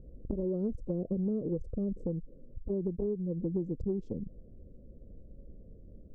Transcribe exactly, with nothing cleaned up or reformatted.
but Alaska and not Wisconsin bore the burden of the visitation.